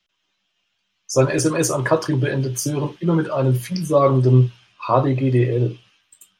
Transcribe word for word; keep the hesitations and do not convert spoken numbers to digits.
Sein S M S an Katrin beendet Sören immer mit einem vielsagenden "H D G D L".